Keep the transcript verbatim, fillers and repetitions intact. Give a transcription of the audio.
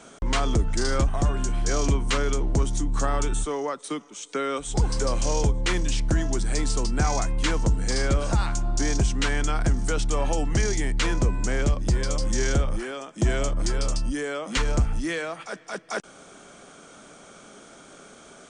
My little girl, Aria. Elevator was too crowded, so I took the stairs. Woo. The whole industry was hate, so now I give them hell. Ha. Businessman, I invest a whole million in the mail. Yeah, yeah, yeah, yeah, yeah, yeah, yeah, yeah. I, I, I